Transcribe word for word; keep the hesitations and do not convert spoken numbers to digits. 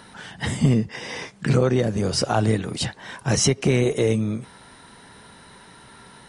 Gloria a Dios, aleluya. Así que en